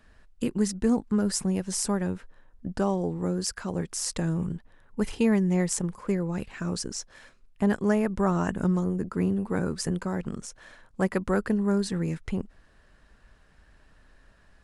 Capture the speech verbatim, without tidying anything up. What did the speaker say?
It was built mostly of a sort of dull rose-colored stone, with here and there some clear white houses, and it lay abroad among the green groves and gardens, like a broken rosary of pink.